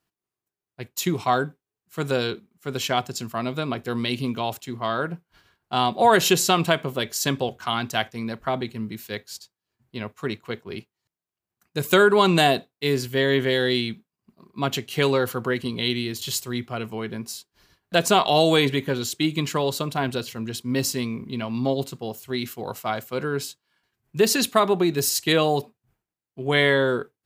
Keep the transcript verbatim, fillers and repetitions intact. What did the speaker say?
like too hard for the for the shot that's in front of them. Like they're making golf too hard. Um, or it's just some type of like simple contacting that probably can be fixed, you know, pretty quickly. The third one that is very, very much a killer for breaking eighty is just three putt avoidance. That's not always because of speed control. Sometimes that's from just missing, you know, multiple three, four, five footers. This is probably the skill where